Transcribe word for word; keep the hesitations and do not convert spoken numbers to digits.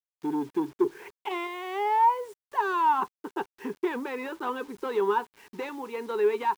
¡Eso! Bienvenidos a un episodio más de Muriendo de Bella,